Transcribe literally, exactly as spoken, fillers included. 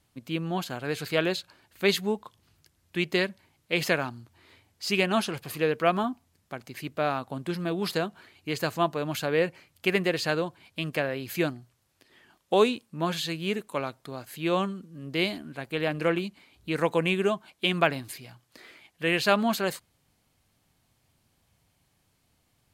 Emitimos a las redes sociales Facebook, Twitter e Instagram. Síguenos en los perfiles del programa, participa con tus me gusta y de esta forma podemos saber qué te ha interesado en cada edición. Hoy vamos a seguir con la actuación de Raquel Androli y Rocco Nigro en Valencia. Regresamos a la